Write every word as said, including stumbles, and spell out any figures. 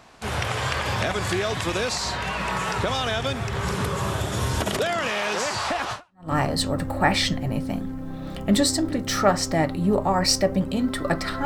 Evan Field for this. Come on, Evan. There it is. Analyze or to question anything, and just simply trust that you are stepping into a time